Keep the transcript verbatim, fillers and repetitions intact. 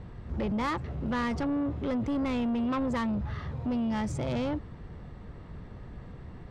đền đáp. Và trong lần thi này mình mong rằng mình sẽ